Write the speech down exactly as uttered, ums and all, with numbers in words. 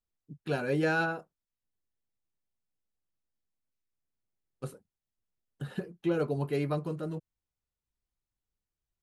Claro, ella, o sea, claro, como que iban contando